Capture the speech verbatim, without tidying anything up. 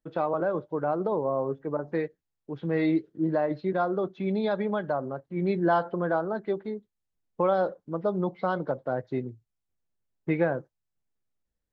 जो चावल है उसको डाल दो, और उसके बाद से उसमें इ- इलायची डाल दो। चीनी अभी मत डालना, चीनी लास्ट में डालना, क्योंकि थोड़ा मतलब नुकसान करता है चीनी। ठीक है।